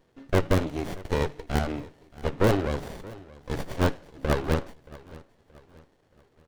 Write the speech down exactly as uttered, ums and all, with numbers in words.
Urban gifted, and the ball was struck by what